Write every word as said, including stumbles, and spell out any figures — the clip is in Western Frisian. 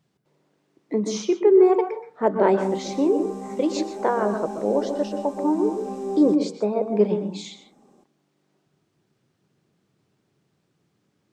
In supermerk hat by foarsyn Frysktalige posters ophangen yn de stêd Grins.